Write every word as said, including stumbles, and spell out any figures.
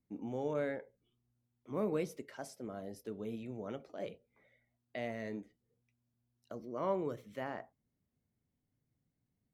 more more ways to customize the way you want to play. And along with that,